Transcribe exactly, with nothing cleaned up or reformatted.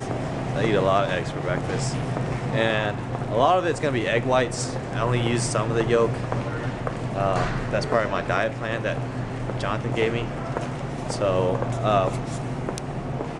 I eat a lot of eggs for breakfast. And a lot of it's going to be egg whites. I only use some of the yolk. Uh, that's part of my diet plan that Jonathan gave me. So, um,